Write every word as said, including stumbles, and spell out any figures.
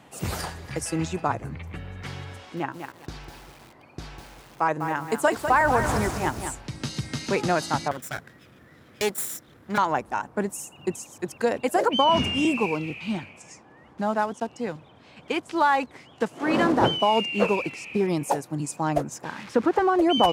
as soon as you buy them. Now. now. Buy them buy now. now. It's like it's fireworks, like fireworks in your pants. Yeah. Wait, no, it's not. That would suck. It's not like that, but it's it's it's good. It's like a bald eagle in your pants. No, that would suck too. It's like the freedom that bald eagle experiences when he's flying in the sky. So put them on your bald